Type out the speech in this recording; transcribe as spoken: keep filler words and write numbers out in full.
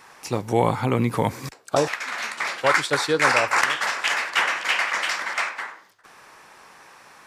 Labor. Hallo Nico. Hi. Freut mich, dass ich hier sein darf.